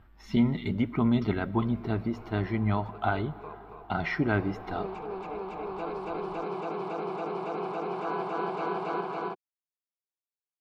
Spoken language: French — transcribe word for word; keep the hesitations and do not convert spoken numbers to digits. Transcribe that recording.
Sean est diplômé de la Bonita Vista Junior High à Chula Vista.